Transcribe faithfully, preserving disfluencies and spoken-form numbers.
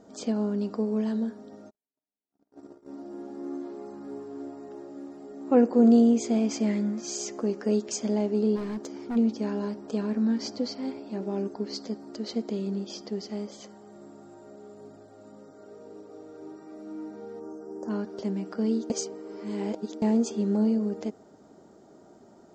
meditaatsiooni kuulama. Olgu nii see seanss kui kõik selle viljad nüüd ja alati armastuse ja valgustatuse teenistuses. Taotleme kõik seansi mõjude